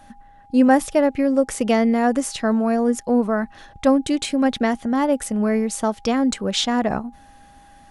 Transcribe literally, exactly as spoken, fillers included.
You must get up your looks again now this turmoil is over. Don't do too much mathematics and wear yourself down to a shadow.